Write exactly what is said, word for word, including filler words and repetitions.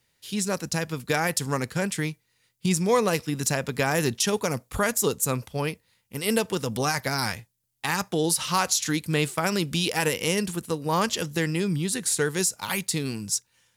He's not the type of guy to run a country. He's more likely the type of guy to choke on a pretzel at some point and end up with a black eye. Apple's hot streak may finally be at an end with the launch of their new music service, iTunes.